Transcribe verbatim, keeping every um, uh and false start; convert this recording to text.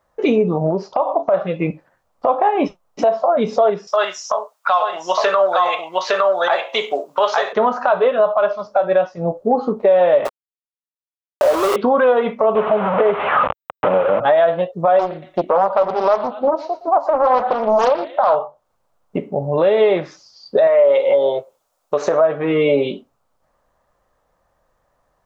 O Só faz sentido. Só que é isso, é só isso, só isso, só isso. Só, calma, só você, não calma, você não lê. Aí, tipo, você. Aí tem umas cadeiras, aparecem umas cadeiras assim no curso que é, é leitura e produção de texto. Aí a gente vai, tipo, é uma cadeira lá do curso que você vai aprender e tal. Tipo, ler, é, é, você vai ver